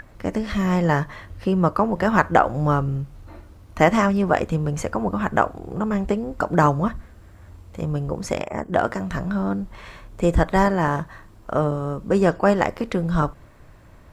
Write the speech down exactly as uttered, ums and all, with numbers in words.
Cái thứ hai là khi mà có một cái hoạt động mà thể thao như vậy thì mình sẽ có một cái hoạt động nó mang tính cộng đồng á, thì mình cũng sẽ đỡ căng thẳng hơn. Thì thật ra là uh, bây giờ quay lại cái trường hợp